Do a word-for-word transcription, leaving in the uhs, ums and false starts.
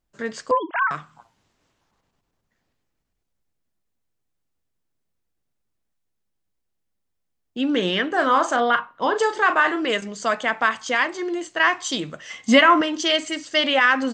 Para descontar. Emenda, nossa, lá onde eu trabalho mesmo, só que a parte administrativa. Geralmente esses feriados